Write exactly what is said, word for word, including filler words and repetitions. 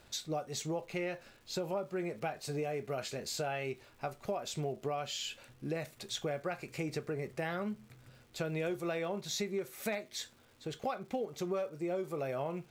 like this rock here. So if I bring it back to the A brush, let's say, have quite a small brush, left square bracket key to bring it down, turn the overlay on to see the effect. So it's quite important to work with the overlay on